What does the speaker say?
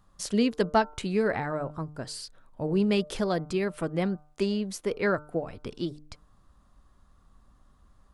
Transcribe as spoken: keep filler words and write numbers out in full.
Leave the buck to your arrow, Uncas, or we may kill a deer for them thieves the Iroquois to eat."